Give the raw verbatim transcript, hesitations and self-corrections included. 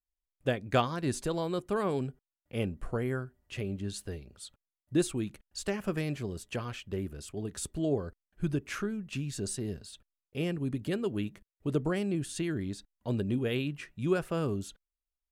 that God is still on the throne, and prayer changes things. This week, staff evangelist Josh Davis will explore who the true Jesus is, and we begin the week with a brand new series on the New Age, U F Os,